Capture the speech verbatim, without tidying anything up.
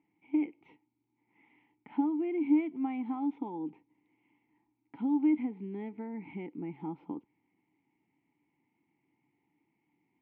hit. COVID hit my household. COVID has never hit my household.